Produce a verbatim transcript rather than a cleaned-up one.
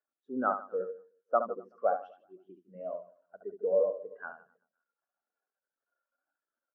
Soon after, somebody scratched with his nail at the door of the cabinet.